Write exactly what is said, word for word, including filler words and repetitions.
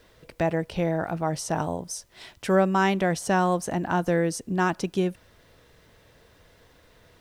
take better care of ourselves, to remind ourselves and others not to give